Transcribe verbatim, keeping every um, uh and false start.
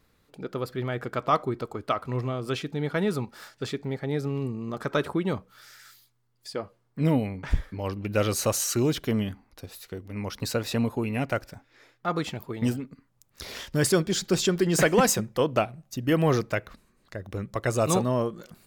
это воспринимает как атаку и такой, так, нужно защитный механизм, защитный механизм, накатать хуйню. Все. Ну, может быть, даже со ссылочками, то есть, как бы, может, не совсем и хуйня так-то. Обычно хуйня. Не... Но если он пишет то, с чем ты не согласен, то да, тебе может так как бы показаться, ну, но...